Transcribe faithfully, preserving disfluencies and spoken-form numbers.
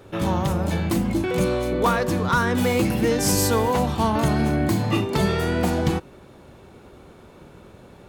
Why do I make this so hard?